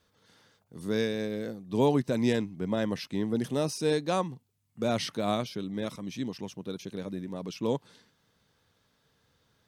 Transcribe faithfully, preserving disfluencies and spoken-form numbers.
ודרור התעניין במה הם משקיעים, ונכנס גם בהשקעה של מאה וחמישים או שלוש מאות אלף שקל יחד עם אבא שלו.